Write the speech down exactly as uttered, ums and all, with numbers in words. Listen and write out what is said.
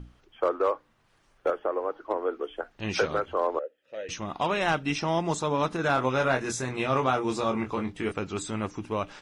انشالله در سلامت کامل باشن. انشالله. شما آقای عبدی، شما مسابقات در واقع رده سنی ها رو برگزار میکنید توی فدراسیون فوتبال.